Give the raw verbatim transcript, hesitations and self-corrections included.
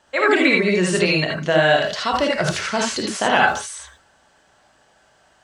Today we're going to be revisiting the topic of trusted setups.